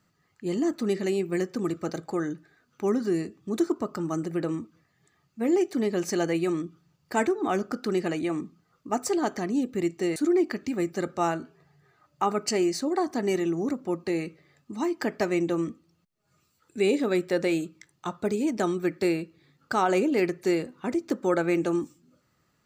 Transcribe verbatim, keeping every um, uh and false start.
எல்லா துணிகளையும் வெளுத்து முடிப்பதற்குள் பொழுது முதுகு பக்கம் வந்துவிடும். வெள்ளை துணிகள் சிலதையும் கடும் அழுக்கு துணிகளையும் வச்சலா தனியை பிரித்து சுருணை கட்டி வைத்திருப்பாள். அவற்றை சோடா தண்ணீரில் ஊற போட்டு வாய் கட்ட வேண்டும். வேக வைத்ததை அப்படியே தம் விட்டு காலையில் எடுத்து அடித்து போட வேண்டும்.